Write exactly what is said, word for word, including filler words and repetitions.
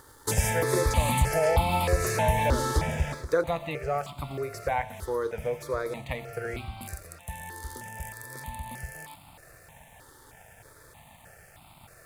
Doug got the exhaust a couple weeks back for the Volkswagen Type three.